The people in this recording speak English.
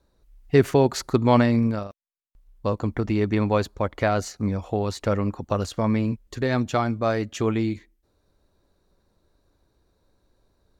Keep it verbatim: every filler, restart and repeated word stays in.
Hey folks, good morning. Uh, welcome to the A B M Voice Podcast. I'm your host, Arun Kopalaswamy. Today I'm joined by Jolie